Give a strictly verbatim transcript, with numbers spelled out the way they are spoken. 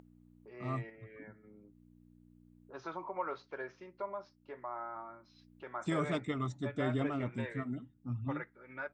Ah, Eh, Estos son como los tres síntomas que más, que más sí, se o sea, ven que los que en te una llaman la depresión atención, leve. ¿no? Ujú. Correcto, en una